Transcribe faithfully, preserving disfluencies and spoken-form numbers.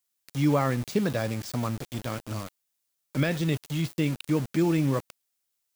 you are intimidating someone that you don't know. Imagine if you think you're building rapport